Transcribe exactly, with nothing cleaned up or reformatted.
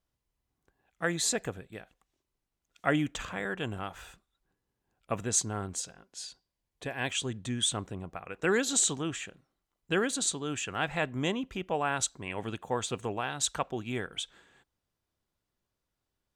Are you sick of it yet? Are you tired enough of this nonsense to actually do something about it? There is a solution. There is a solution. I've had many people ask me over the course of the last couple years,